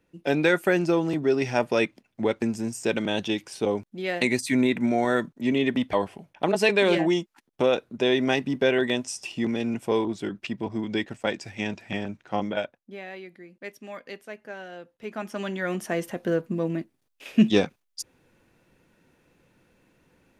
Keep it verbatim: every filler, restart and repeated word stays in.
And their friends only really have like weapons instead of magic, so yeah. I guess you need more. You need to be powerful. I'm not saying they're yeah. weak, but they might be better against human foes or people who they could fight to hand-to-hand combat. Yeah, I agree. It's more. It's like a pick on someone your own size type of moment. Yeah.